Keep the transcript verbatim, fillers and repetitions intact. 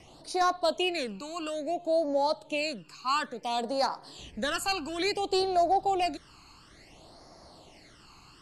पति ने दो लोगों को मौत के घाट उतार दिया। दरअसल गोली तो तीन लोगों को लगी।